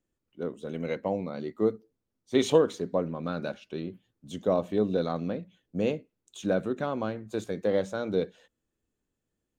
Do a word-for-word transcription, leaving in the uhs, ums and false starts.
Là, vous allez me répondre à l'écoute. C'est sûr que ce n'est pas le moment d'acheter du Caulfield le lendemain, mais tu la veux quand même. Tu sais, c'est intéressant de...